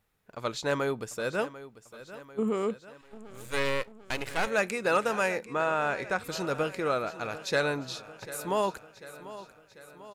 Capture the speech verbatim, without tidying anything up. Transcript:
אבל שניהם היו בסדר. ואני חייב להגיד, אני לא יודע מה איתך, לפני שנדבר כאילו על הצ'לנג' עצמו,